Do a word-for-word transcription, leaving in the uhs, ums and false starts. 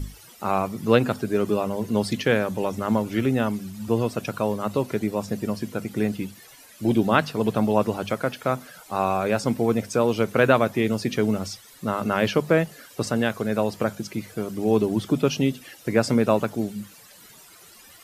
A Lenka vtedy robila nosiče a bola známa v Žiline a dlho sa čakalo na to, kedy vlastne tí nosiče tí klienti budú mať, lebo tam bola dlhá čakačka a ja som pôvodne chcel, že predávať tie nosiče u nás na, na e-shope. To sa nejako nedalo z praktických dôvodov uskutočniť, tak ja som jej dal takú